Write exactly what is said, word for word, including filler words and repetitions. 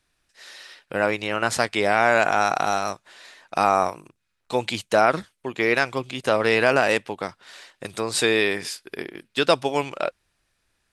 ¿verdad? Vinieron a saquear, a, a- a conquistar, porque eran conquistadores, era la época. Entonces, eh, yo tampoco.